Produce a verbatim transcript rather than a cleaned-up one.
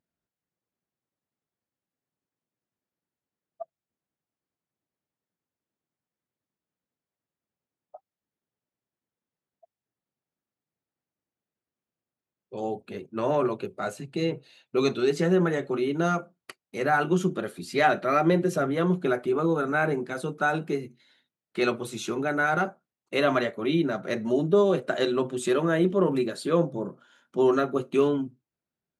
Ok, no, lo que pasa es que lo que tú decías de María Corina era algo superficial. Claramente sabíamos que la que iba a gobernar en caso tal que, que la oposición ganara era María Corina. Edmundo está, eh, lo pusieron ahí por obligación, por, por una cuestión